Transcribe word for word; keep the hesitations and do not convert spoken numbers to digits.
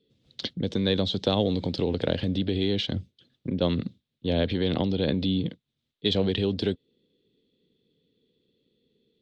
met de Nederlandse taal onder controle krijgen en die beheersen. En dan ja, heb je weer een andere en die is alweer heel druk